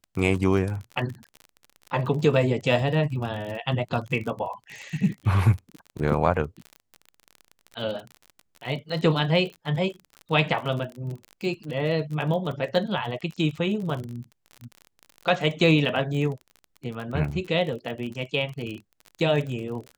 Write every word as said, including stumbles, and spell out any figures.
nghe vui á. Anh anh cũng chưa bao giờ chơi hết á, nhưng mà anh đang cần tìm đồng bọn. Được, quá được. Ờ, đấy, nói chung anh thấy anh thấy quan trọng là mình cái để mai mốt mình phải tính lại là cái chi phí của mình có thể chi là bao nhiêu thì mình mới Ừm. thiết kế được, tại vì Nha Trang thì chơi nhiều